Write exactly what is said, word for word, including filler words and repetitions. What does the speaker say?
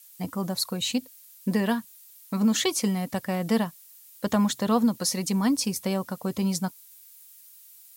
колдовской щит дыра. Внушительная такая дыра. Потому что ровно посреди мантии стоял какой-то незнакомый